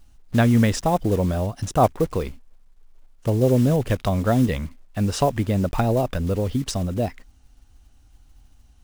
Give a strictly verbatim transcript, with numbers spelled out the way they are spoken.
Now you may stop, Little Mill, and stop quickly." The little mill kept on grinding, and the salt began to pile up in little heaps on the deck.